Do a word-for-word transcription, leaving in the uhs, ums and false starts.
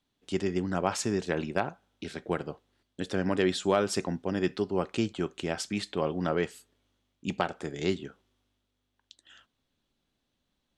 requiere de una base de realidad y recuerdo. Nuestra memoria visual se compone de todo aquello que has visto alguna vez y parte de ello.